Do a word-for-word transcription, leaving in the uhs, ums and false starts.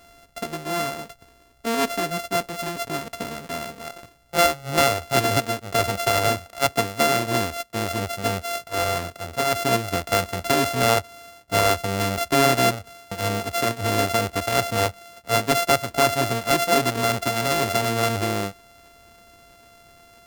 to the world. And also, this represents my accountability. It doesn't sound at the very least these incidents are aggressive, they're confrontational, they're often mean-spirited, and it certainly is unprofessional. Uh, this stuff, of course, isn't isolated among criminals. Anyone who